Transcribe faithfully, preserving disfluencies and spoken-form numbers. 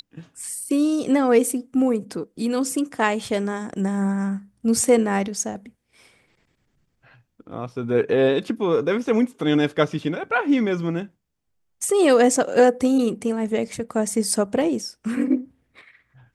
Sim, não, esse muito. E não se encaixa na, na, no cenário, sabe? Nossa, de- é tipo, deve ser muito estranho, né? Ficar assistindo. É pra rir mesmo, né? Sim, eu, essa, eu, tem, tem live action que eu assisto só pra isso.